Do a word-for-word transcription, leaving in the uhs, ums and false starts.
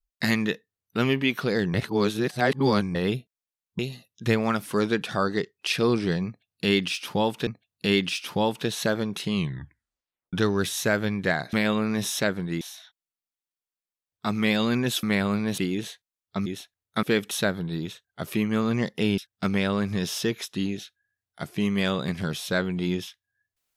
And let me be clear, Nick was the side one day. They want to further target children age twelve to age twelve to seventeen. There were seven deaths. Male in his seventies. A male in his male in his eighties. A fifth seventies. A female in her eighties. A male in his sixties. A female in her seventies.